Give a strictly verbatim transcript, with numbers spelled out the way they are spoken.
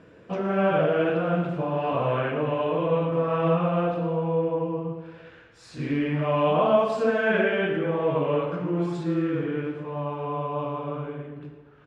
dread and final battle, sing of Savior crucified.